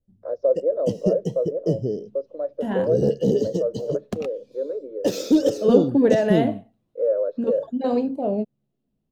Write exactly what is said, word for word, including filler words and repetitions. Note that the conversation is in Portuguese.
Ah, sozinha não, claro que sozinha não. Se fosse com mais pessoas, mas sozinha eu acho que eu não iria. Loucura, né? É, eu acho que é. Não, então.